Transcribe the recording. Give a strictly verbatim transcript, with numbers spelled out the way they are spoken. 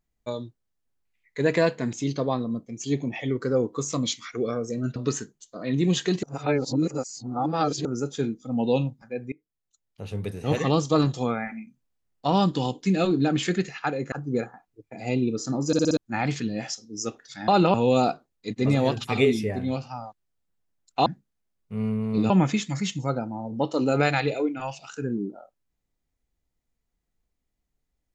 كده كده التمثيل طبعا، لما التمثيل يكون حلو كده والقصه مش محروقه زي ما انت بتبسط، يعني دي مشكلتي. ايوه بس عامة بالذات في في رمضان والحاجات دي، عشان هو بتتحرق. خلاص بقى انتوا يعني اه انتوا هابطين قوي. لا مش فكره الحرق، حد بيحرق- بيحرقها لي، بس انا قصدي انا عارف اللي هيحصل بالظبط، فاهم؟ اه اللي هو هو الدنيا قصدك ما واضحه تتفاجئش قوي، الدنيا يعني. واضحه. اه اللي هو امم. ما فيش ما فيش مفاجاه، ما هو البطل ده باين عليه قوي ان هو في اخر ال...